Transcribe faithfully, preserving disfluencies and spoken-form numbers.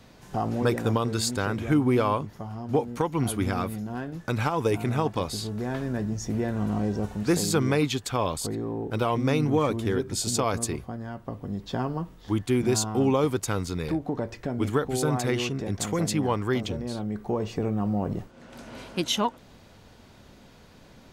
make them understand who we are, what problems we have, and how they can help us. This is a major task and our main work here at the Society. We do this all over Tanzania, with representation in twenty-one regions. It shocked